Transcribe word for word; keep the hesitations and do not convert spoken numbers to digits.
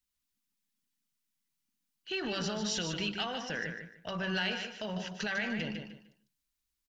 He was also the author of A Life of Clarendon.